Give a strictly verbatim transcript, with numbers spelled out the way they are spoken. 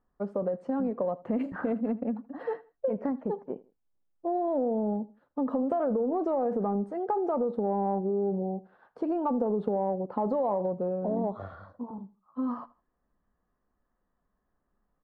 벌써 내 취향일 것 같아. 괜찮겠지? 어, 난 감자를 너무 좋아해서 난 찐감자도 좋아하고, 뭐, 튀긴 감자도 좋아하고, 다 어, 좋아하거든. 어, 아,